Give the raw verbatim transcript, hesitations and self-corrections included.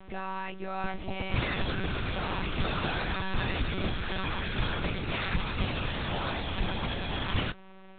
Got your hands off your eyes.